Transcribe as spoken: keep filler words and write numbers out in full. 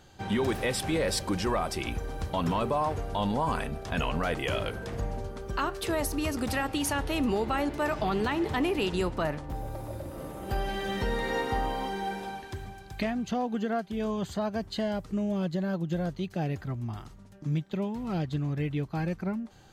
You're with S B S Gujarati on mobile, online and on radio. આપ છો S B S Gujarati સાથે mobile પર, online અને radio પર. કેમ છો ગુજરાતીઓ? સ્વાગત છે આપનું આજના ગુજરાતી કાર્યક્રમમાં. મિત્રો, આજનો રેડિયો કાર્યક્રમ